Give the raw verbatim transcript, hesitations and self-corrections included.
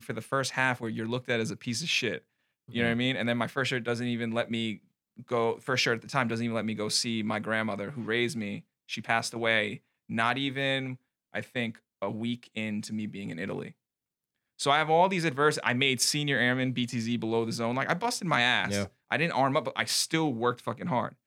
for the first half where you're looked at as a piece of shit. You mm-hmm. know what I mean? And then my first shirt doesn't even let me go. First shirt at the time doesn't even let me go see my grandmother who raised me. She passed away. Not even, I think, a week into me being in Italy. So I have all these adversities. I made senior airman B T Z below the zone. Like I busted my ass. Yeah. I didn't arm up, but I still worked fucking hard.